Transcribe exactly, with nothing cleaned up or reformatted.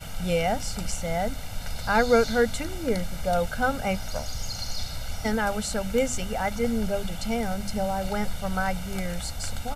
Yes, he said. I wrote her two years ago, come April. And I was so busy I didn't go to town till I went for my year's supply.